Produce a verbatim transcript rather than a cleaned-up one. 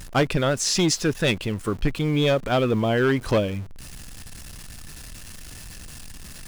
I cannot cease to thank him for picking me up out of the miry clay.